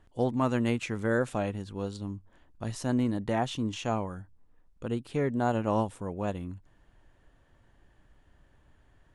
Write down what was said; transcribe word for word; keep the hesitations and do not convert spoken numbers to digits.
Old Mother Nature verified his wisdom by sending a dashing shower, but he cared not at all for a wetting.